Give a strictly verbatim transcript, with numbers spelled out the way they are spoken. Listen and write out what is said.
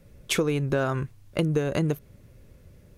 actually in the um, in the in the